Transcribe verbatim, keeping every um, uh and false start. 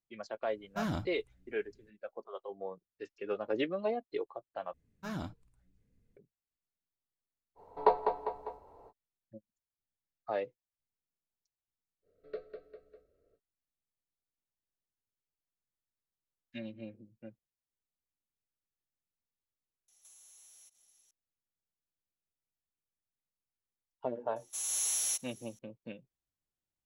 今社会人になって、いろいろ気づいたことだと思うんですけど、なんか自分がやってよかったな。ああ、はい。うん、うん、うん、うん。はいはい。うん、うん、うん、うん。